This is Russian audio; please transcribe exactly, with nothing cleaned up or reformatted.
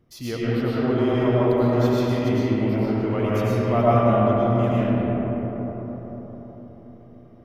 Все уже более короткого десятилетия можем говорить о непарадном документе.